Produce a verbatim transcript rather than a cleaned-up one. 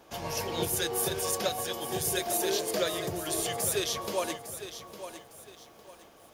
Toujours en sept sept six quatre zéro du sexe, jusqu'à Yego le succès, j'y crois les